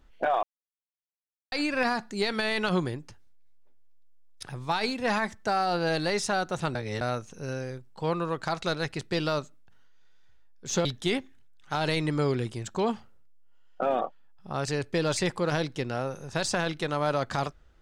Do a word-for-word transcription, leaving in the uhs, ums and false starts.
Já. Væri hægt, ég með eina hugmynd, væri hægt að leysa þetta þannig að uh, konur og karlar er ekki spilað sölgi, það er eini möguleikin sko. Já. Að sé spila sikkur á helgina, þessa helgina væri að karl